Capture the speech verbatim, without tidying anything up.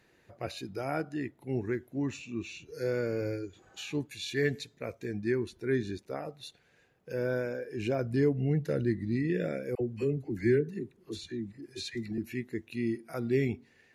capacidade, com recursos é, suficientes para atender os três estados, é, já deu muita alegria. É o Banco Verde, significa que, além